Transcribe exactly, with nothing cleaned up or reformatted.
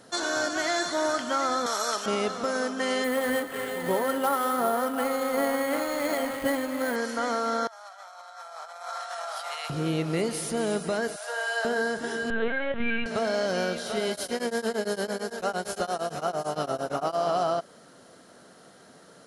बने गुलाम सिमना ही निस्बत मेरी बख्शिश का सहारा।